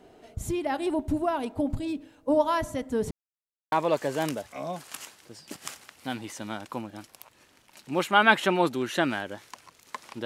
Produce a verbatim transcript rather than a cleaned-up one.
S'il arrive au pouvoir, y compris, aura cette... Távol a kezembe? Aha. Nem hiszem el, komolyan. Most már meg sem mozdul sem erre.